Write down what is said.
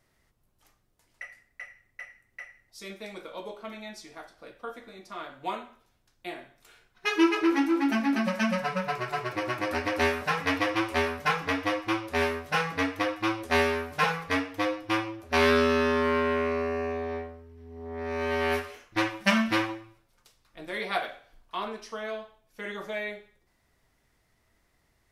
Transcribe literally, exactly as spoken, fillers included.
Same thing with the oboe coming in, so you have to play perfectly in time. One, and. And there you have it. On the Trail, Feuilletegriffé,